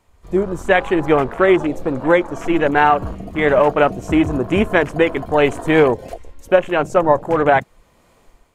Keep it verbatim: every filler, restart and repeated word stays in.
Student section is going crazy. It's been great to see them out here to open up the season. The defense making plays too, especially on some of our quarterback